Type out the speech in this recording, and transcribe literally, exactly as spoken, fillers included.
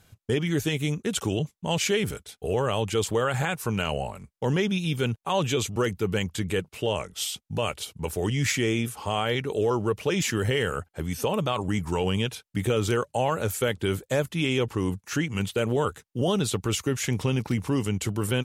Maybe you're thinking, it's cool, I'll shave it, or I'll just wear a hat from now on, or maybe even, I'll just break the bank to get plugs. But before you shave, hide, or replace your hair, have you thought about regrowing it? Because there are effective F D A-approved treatments that work. One is a prescription clinically proven to prevent